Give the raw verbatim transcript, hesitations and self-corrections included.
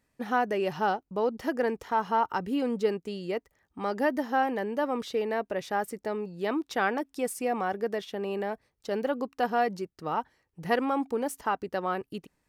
ब्रह्मादयः बौद्धग्रन्थाः अभियुञ्जन्ति यत् मगधः नन्दवंशेन प्रशासितं यं चाणक्यस्य मार्गदर्शनेन चन्द्रगुप्तः जित्वा धर्मं पुनःस्थापितवान् इति।